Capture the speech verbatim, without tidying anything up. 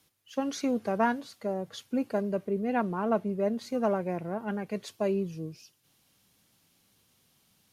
Són ciutadans que expliquen de primera mà la vivència de la guerra en aquests països.